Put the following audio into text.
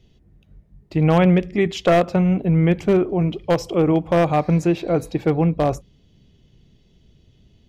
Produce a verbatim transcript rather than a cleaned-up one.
Die neuen Mitgliedstaaten in Mittel- und Osteuropa haben sich als die verwundbarsten